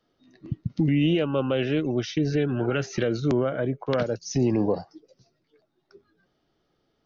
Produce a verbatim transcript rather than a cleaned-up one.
wiyamamaje ubushize mu burasirazuba ariko aratsindwa